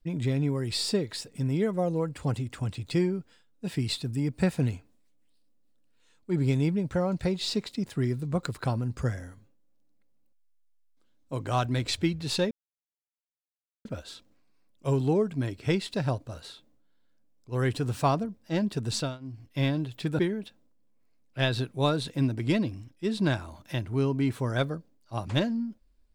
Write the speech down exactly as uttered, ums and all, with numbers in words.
January sixth, in the year of our Lord twenty twenty-two, the Feast of the Epiphany. We begin evening prayer on page sixty-three of the Book of Common Prayer. O God, make speed to save us. O Lord, make haste to help us. Glory to the Father, and to the Son, and to the Spirit, as it was in the beginning, is now, and will be forever. Amen.